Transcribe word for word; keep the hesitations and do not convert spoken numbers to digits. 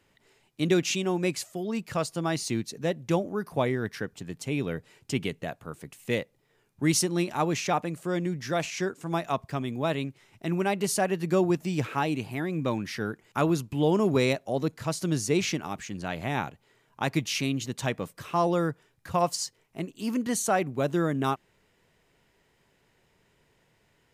Indochino makes fully customized suits that don't require a trip to the tailor to get that perfect fit. Recently, I was shopping for a new dress shirt for my upcoming wedding, and when I decided to go with the Hyde herringbone shirt, I was blown away at all the customization options I had. I could change the type of collar, cuffs, and even decide whether or not